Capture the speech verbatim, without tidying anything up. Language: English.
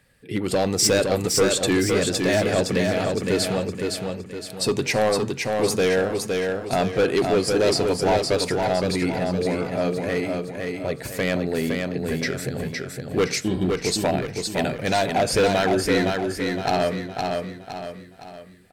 He was on the set on the first two. He had his dad helping him out with this one. With this one. So the charm, so the charm was there. Was there. Um, but it was less of a blockbuster comedy and more of a like family adventure film, which which was fine. You know, and I I said in my review, um, um, um.